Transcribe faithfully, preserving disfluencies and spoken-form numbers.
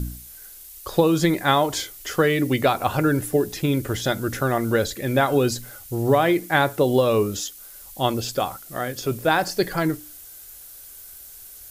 closing out trade, we got one hundred fourteen percent return on risk, and that was right at the lows on the stock. All right, so that's the kind of